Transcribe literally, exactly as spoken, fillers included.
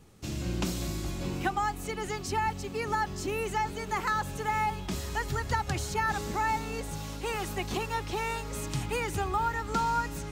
Come on, Citizen Church, if you love Jesus in the house today, let's lift up a shout of praise. He is the King of Kings. He is the Lord of Lords.